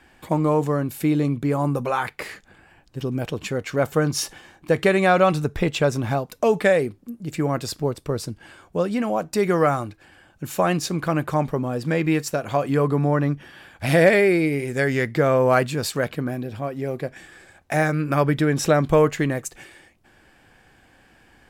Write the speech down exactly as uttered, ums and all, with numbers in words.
hungover and feeling beyond the black. Little Metal Church reference. That getting out onto the pitch hasn't helped. Okay, if you aren't a sports person. Well, you know what? Dig around and find some kind of compromise. Maybe it's that hot yoga morning. Hey, there you go. I just recommended hot yoga. Um, I'll be doing slam poetry next.